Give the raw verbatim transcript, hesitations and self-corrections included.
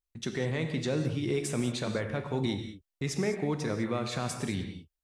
चुके हैं कि जल्द ही एक समीक्षा बैठक होगी। इसमें कोच रविवार शास्त्री